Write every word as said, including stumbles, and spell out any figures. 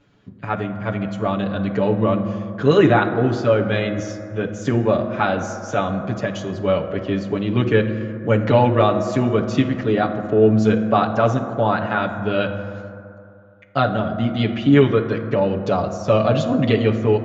having having its run and the gold run. Clearly that also means that silver has some potential as well, because when you look at when gold runs, silver typically outperforms it, but doesn't quite have the, I don't know, the, the appeal that, that gold does. So I just wanted to get your thoughts